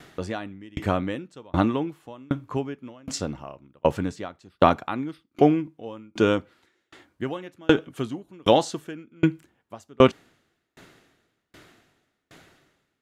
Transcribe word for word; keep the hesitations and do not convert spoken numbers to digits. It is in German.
dass sie ein Medikament zur Behandlung von Covid neunzehn haben. Daraufhin ist die Aktie stark angesprungen und äh, wir wollen jetzt mal versuchen, rauszufinden, was bedeutet